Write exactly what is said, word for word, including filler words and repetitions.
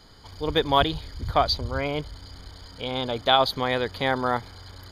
a little bit muddy. We caught some rain, and I doused my other camera